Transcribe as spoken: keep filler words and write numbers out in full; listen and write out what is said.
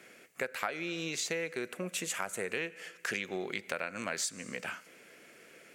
그러니까 다윗의 그 통치 자세를 그리고 있다라는 말씀입니다.